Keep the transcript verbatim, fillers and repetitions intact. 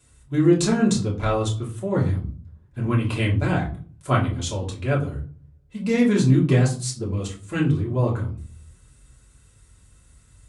We returned to the palace before him, and when he came back, finding us all together, he gave his new guests the most friendly welcome.